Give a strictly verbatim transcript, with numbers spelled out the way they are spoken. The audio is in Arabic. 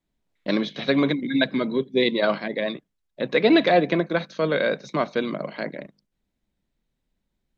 يعني مش بتحتاج مجهود منك مجهود ذهني او حاجه يعني. انت كانك عادي، كانك رايح تتفرج تسمع فيلم او حاجه يعني.